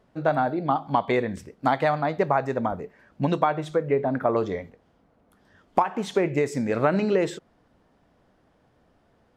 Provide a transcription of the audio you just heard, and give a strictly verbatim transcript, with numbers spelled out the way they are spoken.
అంతా నాది, మా మా పేరెంట్స్ది. నాకేమన్నా అయితే బాధ్యత మాది. ముందు పార్టిసిపేట్ చేయడానికి అలో చేయండి. పార్టిసిపేట్ చేసింది రన్నింగ్ రేస్